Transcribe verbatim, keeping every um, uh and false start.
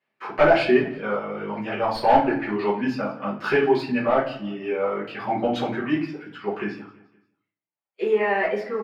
Faut pas lâcher, heu, on y allait ensemble et puis aujourd'hui, c'est un un très beau cinéma qui, heu, qui rencontre son public, ça fait toujours plaisir. Et heu, est-ce que vous